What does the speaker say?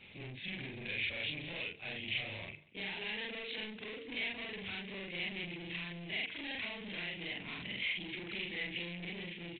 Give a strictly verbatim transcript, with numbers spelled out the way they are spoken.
Die Züge sind entsprechend voll, eigentlich verloren. Ja, allein an Deutschlands größten Airport in Frankfurt werden in diesen Tagen sechshunderttausend Reisende erwartet. Die Flughäfen empfehlen mindestens